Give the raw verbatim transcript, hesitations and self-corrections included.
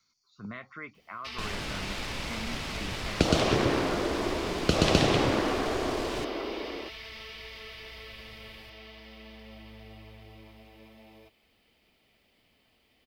Symmetric algorithms